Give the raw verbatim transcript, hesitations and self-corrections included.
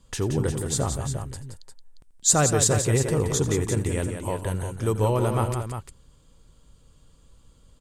Förtroendet för samhället. Cybersäkerhet har också blivit en del av den globala makten.